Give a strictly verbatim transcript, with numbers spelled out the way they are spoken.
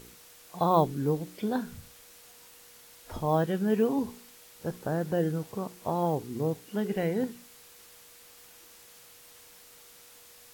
avlåtelig. Ta det med ro. Dette er bare noe avlåtelig greier.